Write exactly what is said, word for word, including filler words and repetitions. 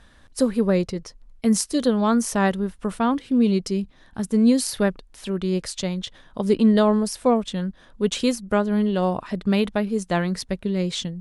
So he waited, and stood on one side with profound humility as the news swept through the exchange of the enormous fortune which his brother-in-law had made by his daring speculation.